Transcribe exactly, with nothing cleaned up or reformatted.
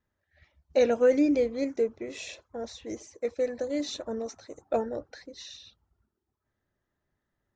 Elle relie les villes de Buch en Suisse et Feldkirch en Autriche.